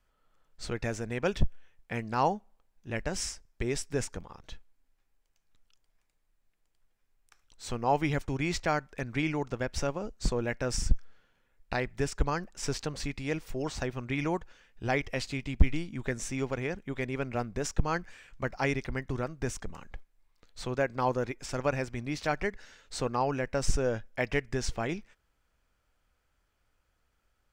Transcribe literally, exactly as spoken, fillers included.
So it has enabled, and now let us paste this command. So now we have to restart and reload the web server. So let us type this command, systemctl force hyphen reload light httpd. You can see over here, you can even run this command, but I recommend to run this command. So that now the server has been restarted. So now let us uh, edit this file.